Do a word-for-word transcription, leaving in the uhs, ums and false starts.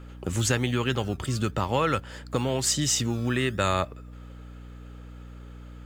vous améliorer dans vos prises de parole, comment aussi, si vous voulez, bah,